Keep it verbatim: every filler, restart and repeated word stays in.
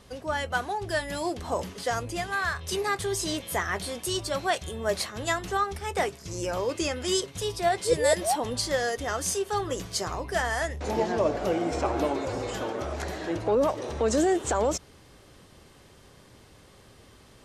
很快把孟耿如捧上天啦！经他出席杂志记者会，因为长洋装开的有点 V， 记者只能从这条细缝里找梗。今天是有刻意少露乳球了，我我就是想说。